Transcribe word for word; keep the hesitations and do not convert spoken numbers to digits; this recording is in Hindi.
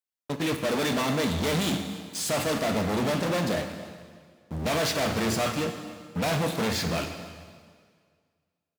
के लिए फरवरी माह में यही सफलता का गुरु मंत्र बन जाए। नमस्कार प्रिय साथियों, मैं हूं सुरेश श्रीवाल।